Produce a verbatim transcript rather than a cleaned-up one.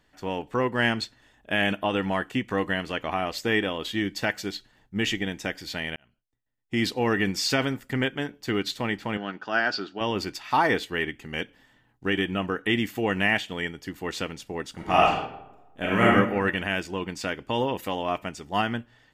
twelve programs and other marquee programs like Ohio State, L S U, Texas, Michigan, and Texas A and M. He's Oregon's seventh commitment to its twenty twenty-one class, as well as its highest-rated commit, rated number eighty-four nationally in the two forty-seven Sports composite. And remember, Oregon has Logan Sagapolo, a fellow offensive lineman,